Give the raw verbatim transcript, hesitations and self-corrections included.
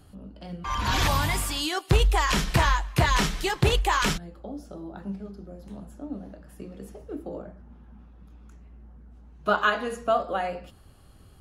And I wanna see you peacock, cock, cock, you peacock. Like, also, I can kill two birds with one stone. Like, I can see what it's hitting for. But I just felt like